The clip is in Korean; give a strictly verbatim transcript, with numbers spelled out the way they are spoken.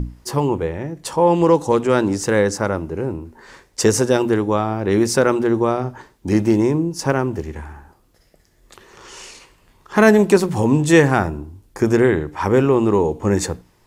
성읍에 처음으로 거주한 이스라엘 사람들은 제사장들과 레위 사람들과 느디님 사람들이라. 하나님께서 범죄한 그들을 바벨론으로 보내셨,